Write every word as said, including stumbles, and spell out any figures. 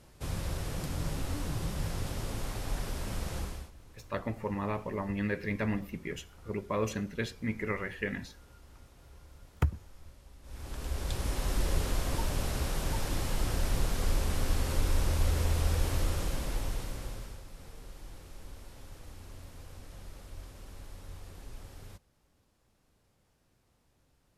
Está conformada por la unión de treinta municipios, agrupados en tres microrregiones.